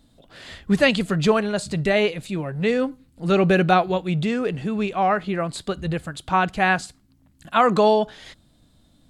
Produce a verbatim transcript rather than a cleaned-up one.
We thank you for joining us today. If you are new, a little bit about what we do and who we are here on Split the Difference podcast. Our goal